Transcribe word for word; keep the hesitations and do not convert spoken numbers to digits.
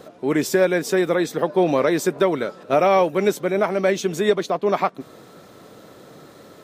ورسالة للسيد رئيس الحكومة رئيس الدولة، راهو بالنسبة لنا احنا ماهيش مزية باش تعطونا حقنا.